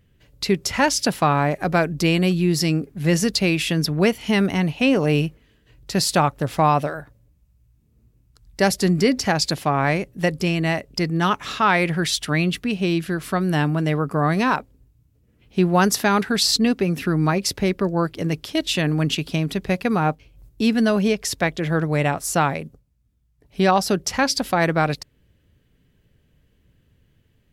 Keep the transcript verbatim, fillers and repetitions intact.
to testify about Dana using visitations with him and Haley to stalk their father. Dustin did testify that Dana did not hide her strange behavior from them when they were growing up. He once found her snooping through Mike's paperwork in the kitchen when she came to pick him up, even though he expected her to wait outside. He also testified about a